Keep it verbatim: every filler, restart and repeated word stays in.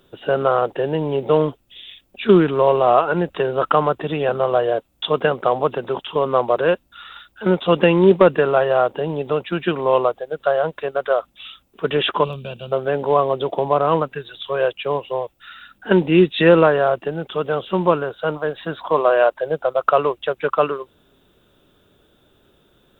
Sena Tenin Don Chui Lola, and it is a Kamatiri and Alaya, Soten Tambo de Duxo number, and Soten Niba de Laya, then you don't Chuchu Lola, then the Tayan Canada, British Columbia, and then go on to Comarana, this is Soya Choso, and D J Laya, then it Soten Sumbale, San Francisco Laya, then it and the Kalu, Chapter Kalu.